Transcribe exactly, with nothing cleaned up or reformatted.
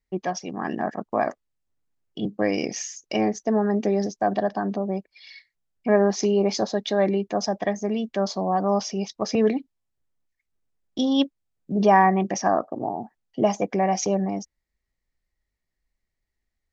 si mal no recuerdo. Y pues en este momento ellos están tratando de reducir esos ocho delitos a tres delitos o a dos si es posible. Y ya han empezado como las declaraciones